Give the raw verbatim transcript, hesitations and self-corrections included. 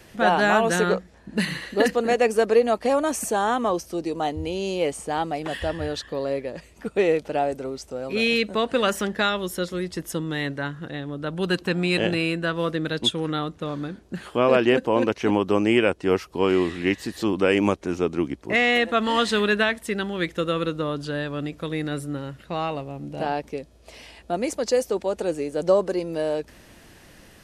Pa da, da, malo da. se go, gospod Medak zabrinuo, kaj je ona sama u studiju? Ma nije sama, ima tamo još kolega koji je prave društvo. Jel? I popila sam kavu sa žličicom meda, evo, da budete mirni i e. da vodim računa o tome. Hvala lijepo, onda ćemo donirati još koju žličicu da imate za drugi put. E, pa može, u redakciji nam uvijek to dobro dođe, evo, Nikolina zna. Hvala vam, da. Tako je. Ma mi smo često u potrazi za dobrim